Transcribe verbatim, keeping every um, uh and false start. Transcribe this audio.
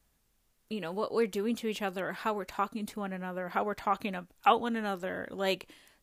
you know, what we're doing to each other, how we're talking to one another, how we're talking about one another. Like,